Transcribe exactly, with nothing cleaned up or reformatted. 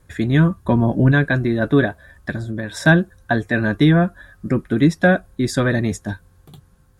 definió como una candidatura transversal, alternativa, rupturista y soberanista.